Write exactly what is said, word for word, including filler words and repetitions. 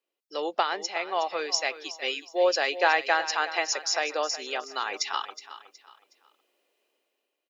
老闆請我去石硤尾窩仔街間餐廳食西多士飲奶茶。